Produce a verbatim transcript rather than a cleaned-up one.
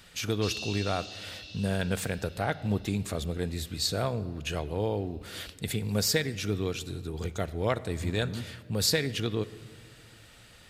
jogadores de qualidade na, na frente de ataque, o Moutinho, que faz uma grande exibição, o Jaló, o, enfim, uma série de jogadores, de, de, o Ricardo Horta, é evidente, uhum. uma série de jogadores